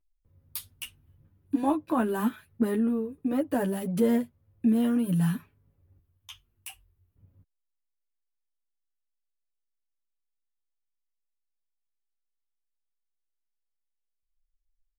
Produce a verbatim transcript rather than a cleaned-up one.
Mọ́kànlá pẹ̀lú mẹ́tàlá jẹ́ mẹ́rìnlá.